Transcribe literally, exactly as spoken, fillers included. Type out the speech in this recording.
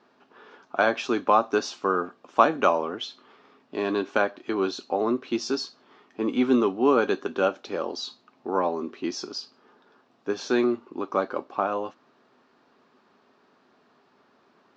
I actually bought this for five dollars, and in fact it was all in pieces, and even the wood at the dovetails were all in pieces. This thing looked like a pile of